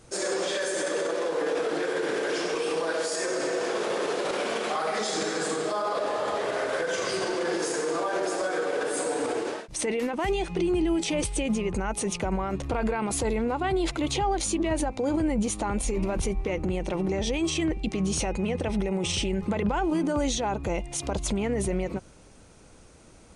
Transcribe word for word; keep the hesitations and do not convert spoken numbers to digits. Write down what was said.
В соревнованиях приняли участие девятнадцать команд. Программа соревнований включала в себя заплывы на дистанции двадцать пять метров для женщин и пятьдесят метров для мужчин. Борьба выдалась жаркая. Спортсмены заметно